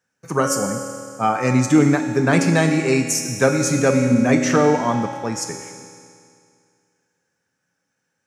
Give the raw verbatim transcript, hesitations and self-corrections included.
wrestling, uh, and he's doing the nineteen ninety-eight's W C W Nitro on the PlayStation.